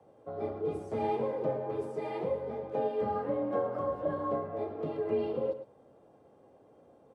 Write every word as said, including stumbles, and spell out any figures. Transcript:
Let me sail, let me sail, let the Orinoco flow, let me reach.